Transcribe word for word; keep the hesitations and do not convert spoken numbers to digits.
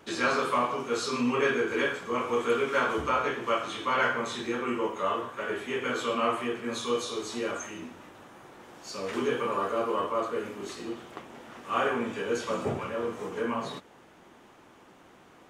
Vizează faptul că sunt nule de drept doar hotărârile adoptate cu participarea consilierului local, care fie personal, fie prin soț, soția, fii sau rude până la gradul al patrulea inclusiv, are un interes patrimonial în problema